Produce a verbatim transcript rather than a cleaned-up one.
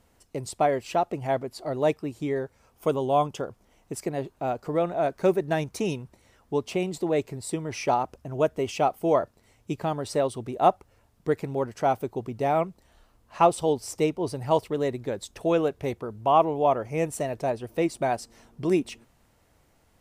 inspired shopping habits are likely here for the long term. It's going to uh, corona uh, COVID nineteen will change the way consumers shop and what they shop for. E-commerce sales will be up, brick and mortar traffic will be down. Household staples and health-related goods, toilet paper, bottled water, hand sanitizer, face masks, bleach,